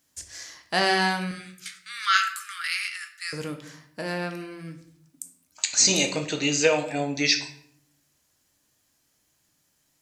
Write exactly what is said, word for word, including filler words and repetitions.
Um, um marco, não é, Pedro? Um... Sim, é como tu dizes, é um, é um disco